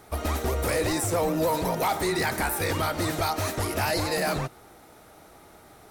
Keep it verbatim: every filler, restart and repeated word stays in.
Kweli sio uongo, wa pili akasema mimba ila ile ya